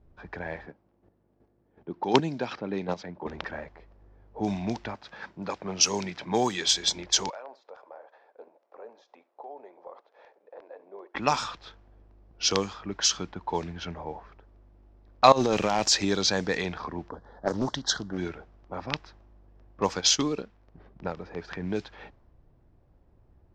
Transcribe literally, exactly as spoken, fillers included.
gekrijgen. De koning dacht alleen aan zijn koninkrijk. Hoe moet dat, dat mijn zoon niet mooi is, is niet zo ernstig, maar een prins die koning wordt en, en nooit lacht. Zorgelijk schudt de koning zijn hoofd. Alle raadsheren zijn bijeengeroepen. Er moet iets gebeuren. Maar wat? Professoren? Nou, dat heeft geen nut.